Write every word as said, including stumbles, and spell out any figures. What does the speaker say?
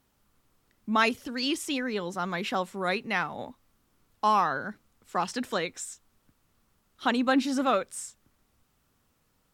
My three cereals on my shelf right now are Frosted Flakes, Honey Bunches of Oats,